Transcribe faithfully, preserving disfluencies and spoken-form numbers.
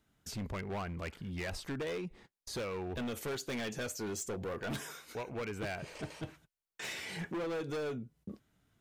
sixteen point one like yesterday. So, and the first thing I tested is still broken. What what is that? Well, the, the